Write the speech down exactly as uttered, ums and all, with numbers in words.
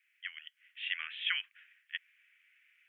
ようにしましょう。